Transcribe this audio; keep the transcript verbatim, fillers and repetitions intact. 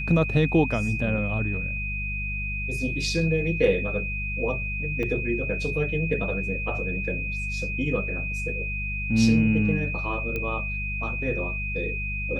な抵抗感みたいなのがあるよね。別に一瞬で見て、また終わって、ネットフリとかちょっとだけ見て、また別に後で見てもいいわけなんですけど、うん。心理的なやっぱハードルはある程度あって、